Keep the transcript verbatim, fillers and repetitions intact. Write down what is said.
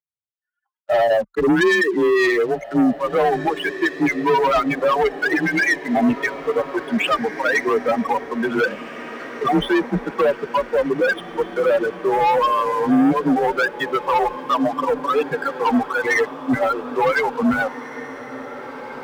Крыле, и, в общем, пожалуй, в большей степени было недовольство именно этим моментом, что, допустим, Шаба проигрывает, а Анклав побеждает. Потому что если ситуация пошла бы дальше после ралли, то э, можно было дойти до того самого кровопролития, о котором коллега говорил, например,